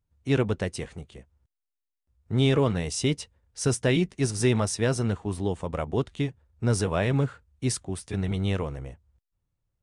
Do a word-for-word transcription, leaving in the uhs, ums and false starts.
и робототехники. Нейронная сеть состоит из взаимосвязанных узлов обработки, называемых искусственными нейронами.